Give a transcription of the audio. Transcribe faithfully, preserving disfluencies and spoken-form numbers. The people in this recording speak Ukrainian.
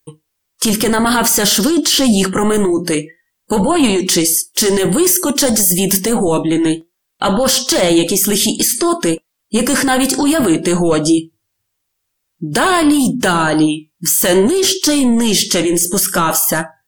Тільки намагався швидше їх проминути, побоюючись, чи не вискочать звідти гобліни, або ще якісь лихі істоти, яких навіть уявити годі. Далі й далі, все нижче й нижче він спускався,